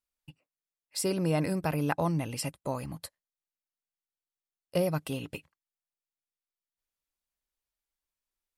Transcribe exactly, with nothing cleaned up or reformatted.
Silmien ympärillä onnelliset poimut. Eeva Kilpi.